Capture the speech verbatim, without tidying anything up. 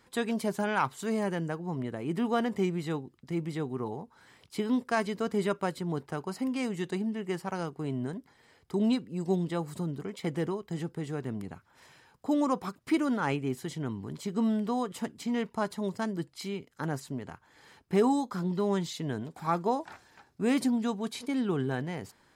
적인 재산을 압수해야 된다고 봅니다. 이들과는 대비적, 대비적으로 지금까지도 대접받지 못하고 생계 유지도 힘들게 살아가고 있는 독립유공자 후손들을 제대로 대접해줘야 됩니다. 콩으로 박필훈 아이디 쓰시는 분, 지금도 친일파 청산 늦지 않았습니다. 배우 강동원 씨는 과거 외증조부 친일 논란에